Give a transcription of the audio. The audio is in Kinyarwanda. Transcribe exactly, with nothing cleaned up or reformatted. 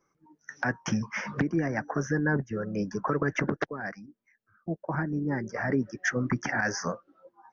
Ati “Biriya yakoze nabyo ni igikorwa cy'ubutwari nk'uko hano i Nyange hari igicumbi cyazo